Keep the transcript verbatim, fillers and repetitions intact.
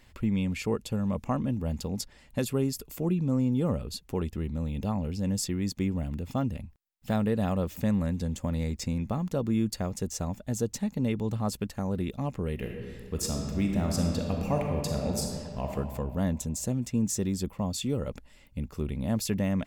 Premium Short-Term Apartment Rentals has raised forty million euros, forty-three million dollars, in a Series B round of funding. Founded out of Finland in twenty eighteen, Bob W. touts itself as a tech-enabled hospitality operator with some three thousand apart hotels offered for rent in seventeen cities across Europe, including Amsterdam,